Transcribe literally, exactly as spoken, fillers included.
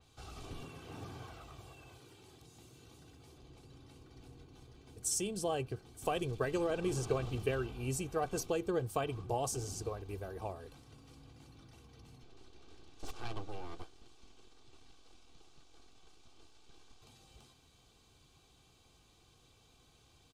It seems like fighting regular enemies is going to be very easy throughout this playthrough, and fighting bosses is going to be very hard. It's kind of weird.